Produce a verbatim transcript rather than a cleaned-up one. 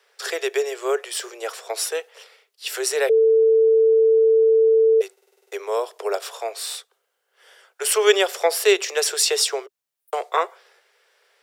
Les bénévoles du Souvenir français qui faisaient la des morts pour la France. Le Souvenir français est une association cent un